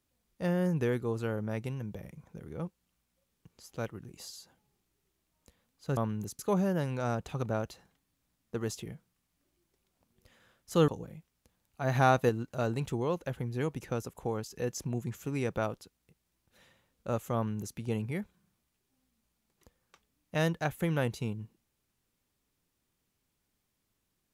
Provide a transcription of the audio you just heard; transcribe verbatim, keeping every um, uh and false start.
And there goes our Megan and Bang. There we go. Slide release. So um, let's go ahead and uh, talk about the wrist here. So the way, I have a, a link to world at frame zero because of course it's moving freely about uh, from this beginning here. And at frame nineteen,